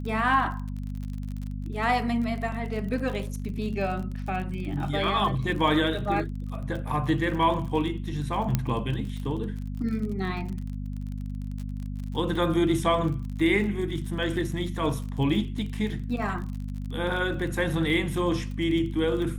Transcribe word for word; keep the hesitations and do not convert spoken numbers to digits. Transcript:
Ja, ja, er war halt der Bürgerrechtsbeweger quasi. Aber ja, ja der war ja, der war, der, hatte der mal ein politisches Amt, glaube ich nicht, oder? Nein. Oder dann würde ich sagen, den würde ich zum Beispiel jetzt nicht als Politiker ja. äh, bezeichnen, sondern eher so spiritueller